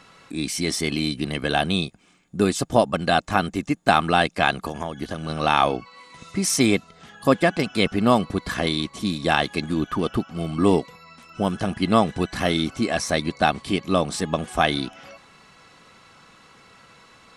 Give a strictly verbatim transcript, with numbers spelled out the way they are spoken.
เอเชียเสรีอยู่ในเวลานี้โดยเฉพาะบรรดาท่านที่ติดตามรายการของเฮาอยู่ทางเมืองลาวพิเศษขอจัดให้แก่พี่น้องผู้ไทยที่ย้ายกันอยู่ทั่วทุกมุมโลกรวมทั้งพี่น้องผู้ไทยที่อาศัยอยู่ตามเขตล่องเสบังไฟ